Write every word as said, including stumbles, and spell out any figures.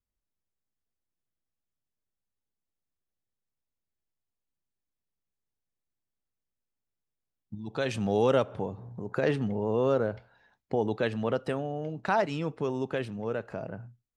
Lucas Moura, pô. Lucas Moura. Pô, Lucas Moura tem um carinho pelo Lucas Moura, cara.